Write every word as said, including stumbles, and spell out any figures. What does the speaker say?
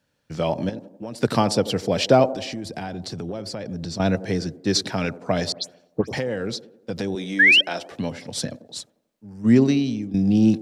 development. Once the concepts are fleshed out, the shoe is added to the website and the designer pays a discounted price for pairs that they will use as promotional samples. Really unique